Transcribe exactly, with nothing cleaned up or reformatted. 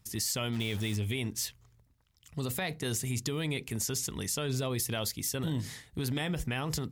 There's so many of these events. Well, the fact is he's doing it consistently. So is Zoe Sadowski-Synnott. Mm. It was Mammoth Mountain